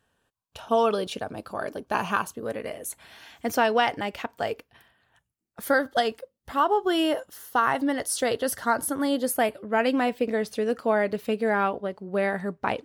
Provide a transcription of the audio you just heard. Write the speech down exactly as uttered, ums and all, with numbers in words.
totally chewed on my cord. Like, that has to be what it is. And so I went and I kept like, for like probably five minutes straight, just constantly just like running my fingers through the cord to figure out like where her bite